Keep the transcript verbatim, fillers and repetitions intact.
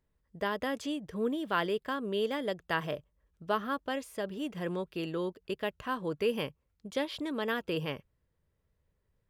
दादाजी धूनीवाले का मेला लगता है, वहाँ पर सभी धर्मों के लोग इकट्ठा होते हैं, जश्न मनाते हैं।